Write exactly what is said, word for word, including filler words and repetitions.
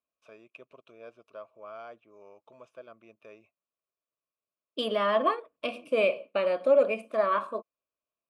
ahí? ¿Qué oportunidades de trabajo hay o cómo está el ambiente ahí? Y la verdad es que para todo lo que es trabajo